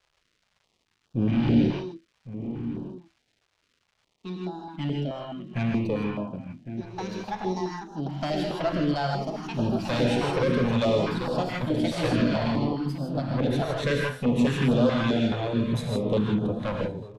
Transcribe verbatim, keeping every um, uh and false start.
شايف شايف ملون يعني